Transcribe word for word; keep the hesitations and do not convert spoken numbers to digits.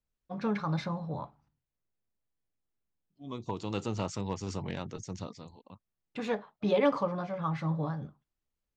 正常的生活。他们口中的正常生活是什么样的正常生活啊？就是别人口中的正常生活。